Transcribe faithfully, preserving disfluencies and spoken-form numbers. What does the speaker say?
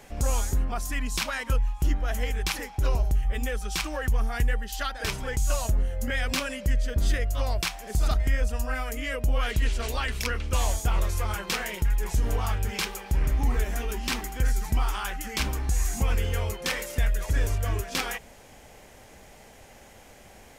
Bronx, my city swagger, keep a hater ticked off. And there's a story behind every shot that's licked off. Mad money, get your chick off. And suckers around here, boy, get your life ripped off. Dollar sign rain is who I be. Who the hell are you? This is my I D. Money on deck, San Francisco giant.